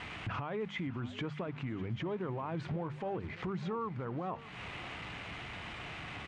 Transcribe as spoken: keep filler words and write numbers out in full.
High achievers just like you enjoy their lives more fully, preserve their wealth.